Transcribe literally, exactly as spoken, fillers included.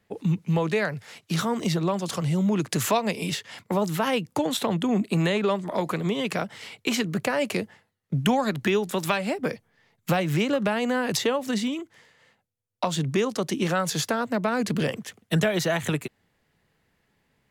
modern. Iran is een land dat gewoon heel moeilijk te vangen is. Maar wat wij constant doen in Nederland, maar ook in Amerika, is het bekijken door het beeld wat wij hebben. Wij willen bijna hetzelfde zien als het beeld dat de Iraanse staat naar buiten brengt. En daar is eigenlijk